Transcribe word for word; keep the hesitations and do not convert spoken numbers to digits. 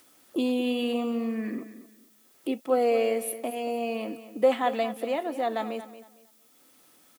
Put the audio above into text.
y, y pues eh, dejarla enfriar, o sea, la mezcla